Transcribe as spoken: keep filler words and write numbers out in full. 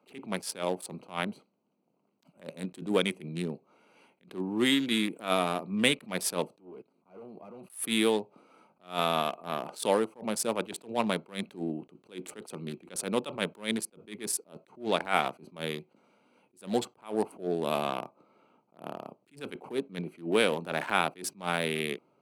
kick myself sometimes and to do anything new and to really uh, make myself do it. I don't I don't feel uh, uh, sorry for myself. I just don't want my brain to, to play tricks on me because I know that my brain is the biggest uh, tool I have. Is my is the most powerful uh, uh, piece of equipment, if you will, that I have. Is my